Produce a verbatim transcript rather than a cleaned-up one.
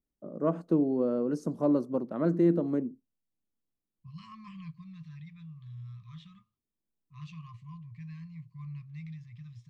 رحت و... ولسه مخلص برضه. عملت ايه؟ طمني. والله يا عم احنا كنا تقريبا آه، عشرة عشر افراد وكده يعني، وكنا بنجري زي كده في